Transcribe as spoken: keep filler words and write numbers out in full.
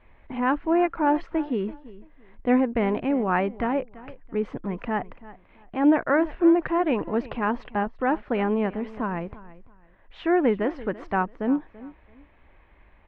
Halfway across the heath there had been a wide dike recently cut, and the earth from the cutting was cast up roughly on the other side. Surely this would stop them.